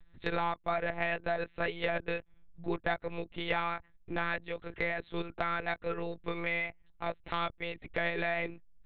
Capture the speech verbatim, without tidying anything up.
जिला पर हैदर सैयद गुटक मुखिया नाजुक के सुल्तानक रूप में स्थापित कैलनि।